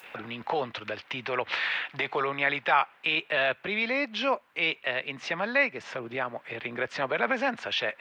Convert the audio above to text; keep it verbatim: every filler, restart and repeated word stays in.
ad un incontro dal titolo Decolonialità e eh, privilegio e eh, insieme a lei, che salutiamo e ringraziamo per la presenza, c'è